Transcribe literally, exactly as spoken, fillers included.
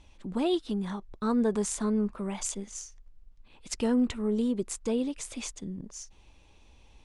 Waking up under the sun caresses. It's going to relieve its daily existence.